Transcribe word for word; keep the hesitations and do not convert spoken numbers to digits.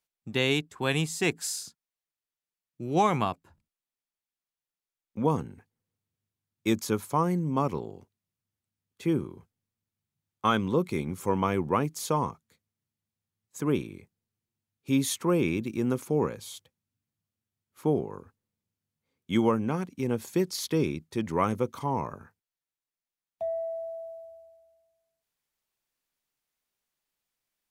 Day twenty-six. Warm-up. one. It's a fine muddle. two. I'm looking for my right sock. three. He strayed in the forest. four. You are not in a fit state to drive a car.